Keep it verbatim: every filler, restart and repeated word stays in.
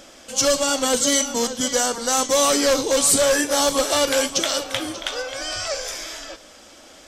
چون من از این بود دیدم لبای حسینم حرکت